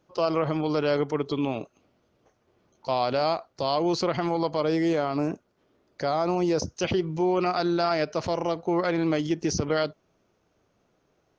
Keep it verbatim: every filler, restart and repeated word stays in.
താൽ റഹിമഹുള്ള രേഖപ്പെടുത്തുന്നു, ഖാല താവൂസ് റഹിമഹുള്ള പറയുകയാണ്, കാനു യസ്തഹിബ്ബൂന അല്ലാ യതഫറഖു അനിൽ മയ്യിത്തി സബഅ